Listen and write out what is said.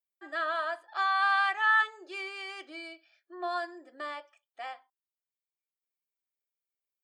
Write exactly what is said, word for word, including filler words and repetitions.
az aranygyűrű, mondd meg te.